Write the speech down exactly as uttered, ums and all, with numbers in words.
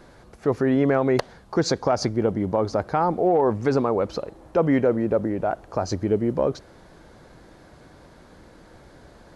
feel free to email me, Chris at classic v w bugs dot com, or visit my website, w w w dot classic v w bugs dot com.